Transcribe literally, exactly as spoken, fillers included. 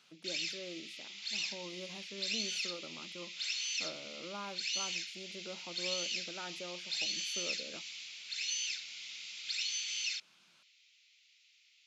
点缀一下，然后因为它是绿色的嘛，就呃辣辣子鸡这个好多那个辣椒是红色的，然后